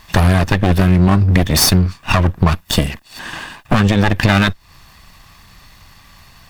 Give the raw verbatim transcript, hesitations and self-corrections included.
hayata gözden yuman bir isim Howard McKee. Önceleri Planet